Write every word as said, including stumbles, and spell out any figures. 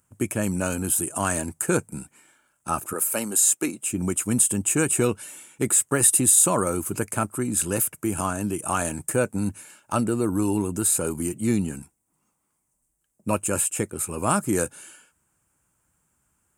became known as the Iron Curtain, after a famous speech in which Winston Churchill expressed his sorrow for the countries left behind the Iron Curtain under the rule of the Soviet Union. Not just Czechoslovakia,